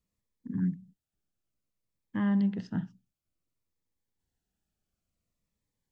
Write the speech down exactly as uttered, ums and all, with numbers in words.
Hı. Ha, ne güzel.